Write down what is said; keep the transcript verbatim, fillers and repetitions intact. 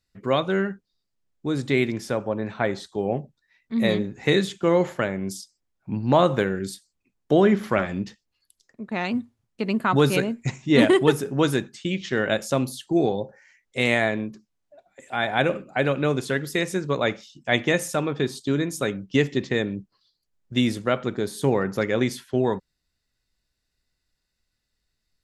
brother was dating someone in high school, mm-hmm. and his girlfriend's mother's boyfriend. Okay, getting complicated. Was a, yeah, was was a teacher at some school, and I, I don't I don't know the circumstances, but like I guess some of his students like gifted him these replica swords, like at least four of them.